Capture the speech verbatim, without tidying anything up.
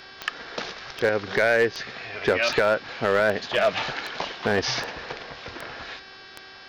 Good job, guys. Good job, Scott. All right. Good job. Nice.